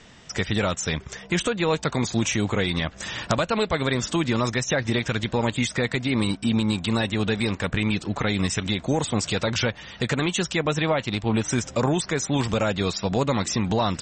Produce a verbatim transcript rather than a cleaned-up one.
Федерации. И что делать в таком случае Украине? Об этом мы поговорим в студии. У нас в гостях директор дипломатической академии имени Геннадия Удовенко при МИД Украины Сергей Корсунский, а также экономический обозреватель и публицист русской службы радио «Свобода» Максим Блант.